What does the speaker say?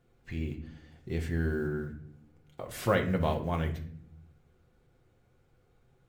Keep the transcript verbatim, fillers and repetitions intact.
If you're frightened about wanting to